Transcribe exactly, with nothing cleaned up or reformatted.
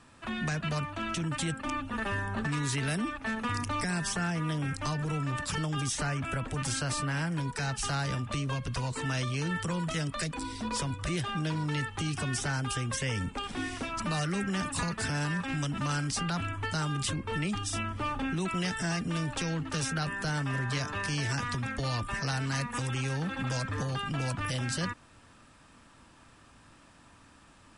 បែបបទជនជាតិញូហ្សេឡង់ការផ្សាយនិងអប់រំក្នុងវិស័យព្រះពុទ្ធសាសនានិងការផ្សាយអំពីវប្បធម៌ខ្មែរយើងព្រមទាំងកិច្ចសម្ភាសន៍និងនីតិកម្សាន្តផ្សេងៗបើលោកអ្នកខកខានមិនបានស្ដាប់តាមវិទ្យុនេះលោកអ្នកអាចនឹងចូលទៅស្ដាប់តាមរយៈគេហទំព័រ planet audio dot org dot n z